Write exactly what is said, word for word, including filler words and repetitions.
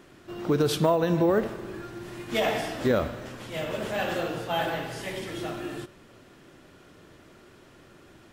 With a small inboard? Yes. Yeah. Yeah, it would have had a little flathead six or something.